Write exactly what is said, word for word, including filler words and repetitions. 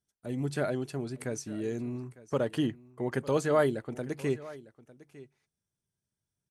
Hay mucha, hay mucha música así en por aquí, como que todo se baila, con tal de que